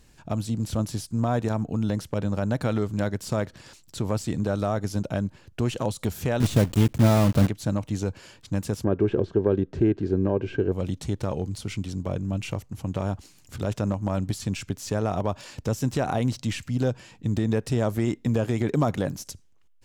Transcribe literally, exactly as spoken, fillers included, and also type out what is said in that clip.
am siebenundzwanzigsten Mai. Die haben unlängst bei den Rhein-Neckar-Löwen ja gezeigt, zu was sie in der Lage sind. Ein durchaus gefährlicher Gegner. Und dann gibt es ja noch diese, ich nenne es jetzt mal durchaus Rivalität, diese nordische Rivalität da oben zwischen diesen beiden Mannschaften. Von daher vielleicht dann nochmal ein bisschen spezieller. Aber das sind ja eigentlich die Spiele, in denen der T H W in der Regel immer glänzt.